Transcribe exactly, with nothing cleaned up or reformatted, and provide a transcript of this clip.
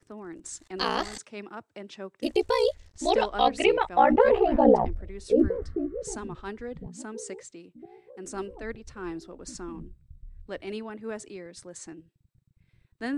thorns, and the Ah, thorns came up and choked it. ଏଥିପାଇଁ ମୋର Still others ଅଗ୍ରିମ seed fell on order good ହେଇଗଲା ground and produced ଏଇଟା fruit, ସେହି some a hundred, some sixty, and some thirty times what was sown. Let anyone who has ears listen.